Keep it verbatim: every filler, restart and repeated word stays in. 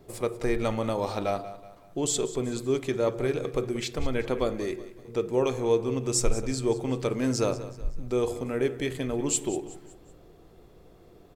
فرته لمنه وهله. اوس په نږدو کې د اپریل په دویشتمه نیټه باندې د دواړو هیوادونو د سرحدي ځواکونو ترمنځ د خونړۍ پیښې نه وروستو